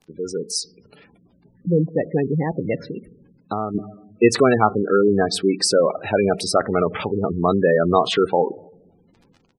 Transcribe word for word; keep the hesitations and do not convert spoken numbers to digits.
the visits. When's that going to happen? Next week? Um, it's going to happen early next week, so heading up to Sacramento probably on Monday. I'm not sure if I'll